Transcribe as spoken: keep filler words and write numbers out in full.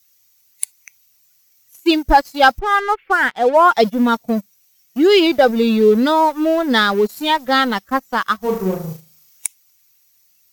Simpasua no fa ewo adwumako U E W no mu na wosua Ghana kasa ahodo.